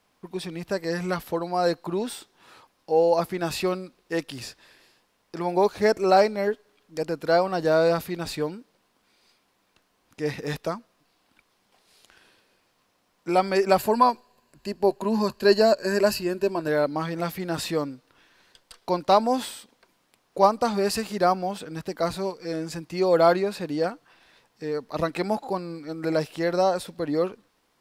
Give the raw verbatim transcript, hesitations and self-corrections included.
percusionista, que es la forma de cruz o afinación X. El bongo Headliner ya te trae una llave de afinación, que es esta. La, la forma tipo cruz o estrella es de la siguiente manera, más bien la afinación. Contamos cuántas veces giramos, en este caso en sentido horario sería, eh, arranquemos con el de la izquierda superior,